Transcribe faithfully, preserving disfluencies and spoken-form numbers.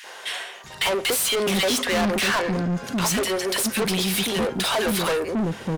ein bisschen gerecht werden kann. Außerdem sind das wirklich viele tolle Folgen.